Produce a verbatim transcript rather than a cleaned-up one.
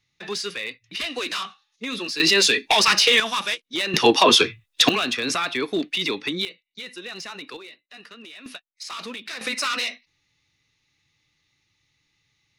不施肥，一片鬼汤。六种神仙水，爆杀千元化肥，烟头泡水，虫卵全杀绝户，啤酒喷液，椰子亮瞎你狗眼，蛋壳粘粉，沙土里盖飞炸裂。